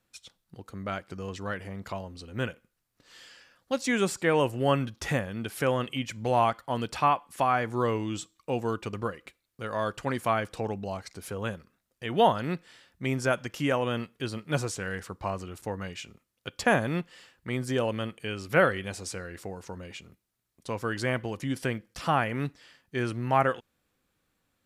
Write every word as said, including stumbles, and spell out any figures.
We'll come back to those right-hand columns in a minute. Let's use a scale of one to ten to fill in each block on the top five rows over to the break. There are twenty-five total blocks to fill in. A one means that the key element isn't necessary for positive formation. A ten means the element is very necessary for formation. So for example, if you think time is moderately